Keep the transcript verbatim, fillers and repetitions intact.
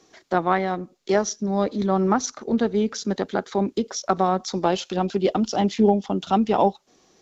Da war ja erst nur Elon Musk unterwegs mit der Plattform X, aber zum Beispiel haben für die Amtseinführung von Trump ja auch